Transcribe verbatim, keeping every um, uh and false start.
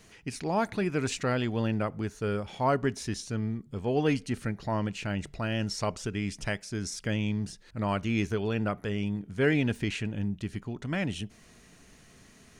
It's likely that Australia will end up with a hybrid system of all these different climate change plans, subsidies, taxes, schemes and ideas that will end up being very inefficient and difficult to manage.